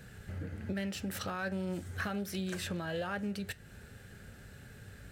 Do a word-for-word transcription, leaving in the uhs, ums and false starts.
Menschen fragen, haben sie schon mal Ladendiebstahl